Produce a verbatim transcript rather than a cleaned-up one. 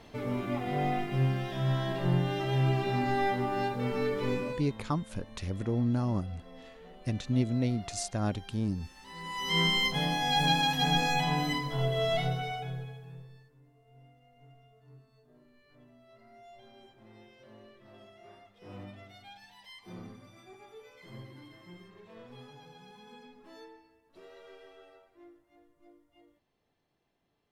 It'd be a comfort to have it all known and to never need to start again.